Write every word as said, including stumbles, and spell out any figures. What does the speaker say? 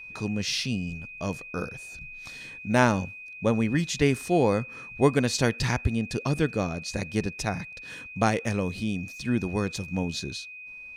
machine of Earth. Now, when we reach day four, we're going to start tapping into other gods that get attacked by Elohim through the words of Moses.